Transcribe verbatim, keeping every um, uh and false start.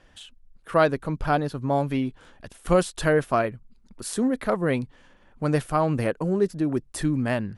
cried the companions of Monvi, at first terrified, but soon recovering when they found they had only to do with two men.